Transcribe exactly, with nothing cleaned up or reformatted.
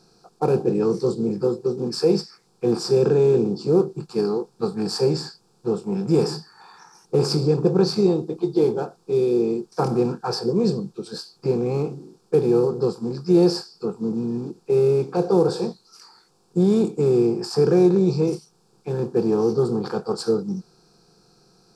para el periodo dos mil dos a dos mil seis. El C R eligió y quedó dos mil seis a dos mil diez. El siguiente presidente que llega eh, también hace lo mismo, entonces tiene periodo dos mil diez a dos mil catorce y eh, se reelige en el periodo dos mil catorce a dos mil